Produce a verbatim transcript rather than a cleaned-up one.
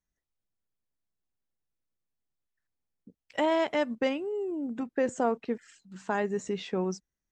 É, é bem do pessoal que f- faz esses shows